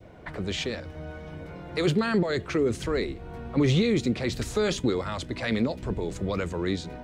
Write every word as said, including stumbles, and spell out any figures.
back of the ship. It was manned by a crew of three and was used in case the first wheelhouse became inoperable for whatever reason.